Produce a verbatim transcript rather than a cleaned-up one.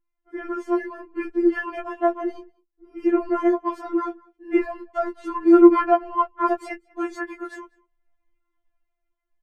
व्यवसायमा वृद्धि ल्याउने भन्दा पनि मेरो नयाँ पसलमा निरन्तर चोरीहरूबाट म आक्षेप भइसकेको छु।